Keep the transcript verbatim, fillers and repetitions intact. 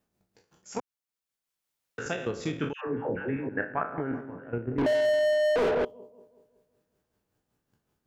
site was suitable for building apartments or elderly.